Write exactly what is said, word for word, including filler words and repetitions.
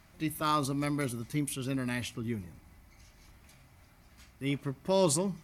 fifty thousand members of the Teamsters International Union. The proposal